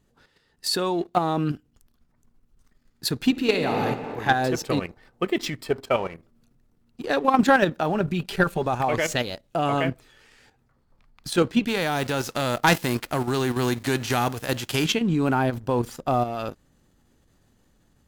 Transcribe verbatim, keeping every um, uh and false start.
So, um, so P P A I has tiptoeing. A, Look at you tiptoeing. Yeah, well, I'm trying to. I want to be careful about how okay. I say it. Um, okay. So P P A I does, uh, I think, a really, really good job with education. You and I have both uh,